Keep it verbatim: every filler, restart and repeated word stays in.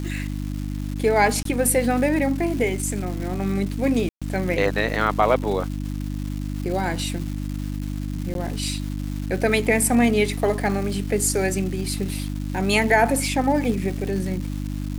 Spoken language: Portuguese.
Que eu acho que vocês não deveriam perder esse nome. É um nome muito bonito também. É, né? É uma bala boa. Eu acho. Eu acho. Eu também tenho essa mania de colocar nomes de pessoas em bichos. A minha gata se chama Olivia, por exemplo.